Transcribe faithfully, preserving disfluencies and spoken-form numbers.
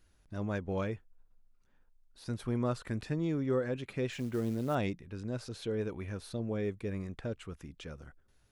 Now, my boy, since we must continue your education during the night, it is necessary that we have some way of getting in touch with each other.